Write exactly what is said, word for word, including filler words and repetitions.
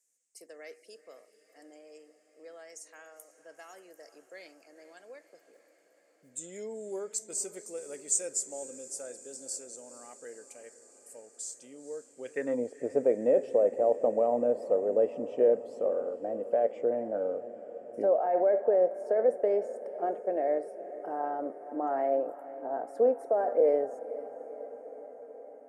to the right people, and they realize how the value that you bring, and they want to work with you. Do you work specifically, like you said, small to mid-sized businesses, owner-operator type folks? Do you work within any specific niche, like health and wellness, or relationships, or manufacturing, or? So I work with service-based entrepreneurs. Um, my uh, sweet spot is